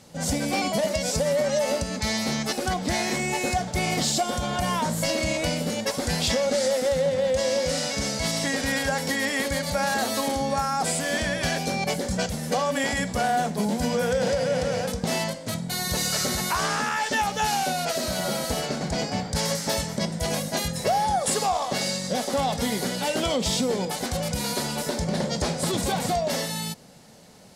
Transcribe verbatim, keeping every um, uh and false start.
Te deixei, não queria que chorasse. Chorei, queria que me perdoasse. Não me perdoei. Ai, meu Deus! Uh, Simão! É top, é luxo. Sucesso!